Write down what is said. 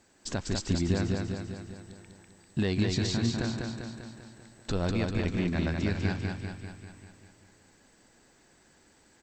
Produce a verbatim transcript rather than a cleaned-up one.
esta festividad, la Iglesia Santa todavía peregrina en la tierra.